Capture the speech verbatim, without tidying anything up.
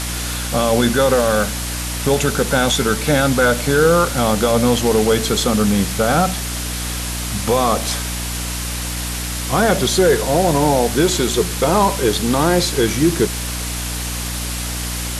Uh, we've got our filter capacitor can back here. Uh, God knows what awaits us underneath that. But I have to say, all in all, this is about as nice as you could